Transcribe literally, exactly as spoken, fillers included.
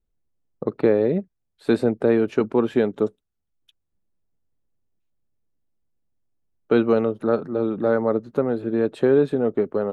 Ok, sesenta y ocho por ciento. Pues bueno, la, la, la de Marte también sería chévere, sino que bueno,